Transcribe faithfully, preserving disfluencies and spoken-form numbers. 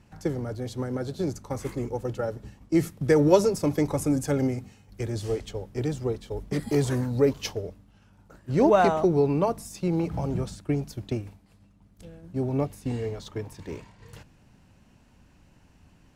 active imagination. My imagination is constantly in overdrive. If there wasn't something constantly telling me, it is Rachel, it is Rachel, it is Rachel, your well, people will not see me on your screen today. Yeah. You will not see me on your screen today.